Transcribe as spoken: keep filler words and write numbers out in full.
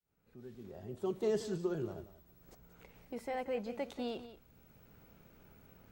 de guerra. Então tem esses dois lados. E o senhor acredita que